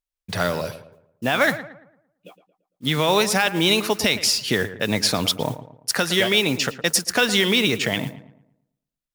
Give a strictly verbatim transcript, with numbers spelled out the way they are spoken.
entire life. Never? You've always had meaningful takes here at Nick's Film School. It's because of your meaning. Tra- it's it's because of your media training.